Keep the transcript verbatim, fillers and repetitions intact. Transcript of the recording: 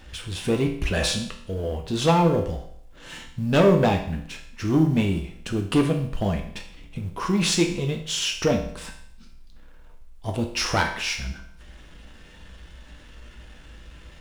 It was very pleasant or desirable. No magnet drew me to a given point, increasing in its strength of attraction.